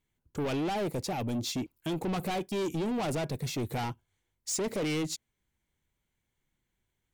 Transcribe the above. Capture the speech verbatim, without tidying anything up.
to wallahi ka ci abinci, in kuma ka ƙi yunwa za ta kashe ka. Sai kare ya ce